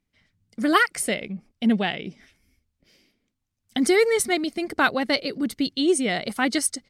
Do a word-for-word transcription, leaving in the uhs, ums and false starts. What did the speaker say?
relaxing in a way. And doing this made me think about whether it would be easier if I just